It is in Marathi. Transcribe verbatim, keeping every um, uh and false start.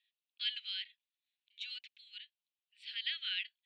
अलवर, जोधपूर, झालावाड,